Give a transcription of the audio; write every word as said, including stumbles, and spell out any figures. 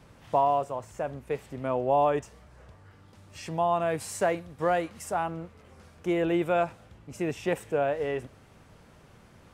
Bars are seven fifty mil wide. Shimano Saint brakes and gear lever. You see the shifter is